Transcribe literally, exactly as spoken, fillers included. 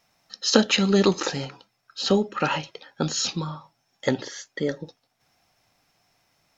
Such a little thing, so bright and small and still.